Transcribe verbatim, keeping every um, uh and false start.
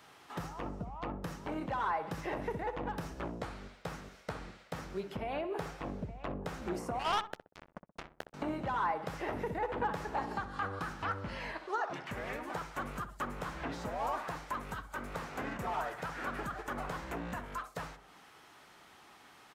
He died. We came, we saw, he died. Look. We came, we saw, he died.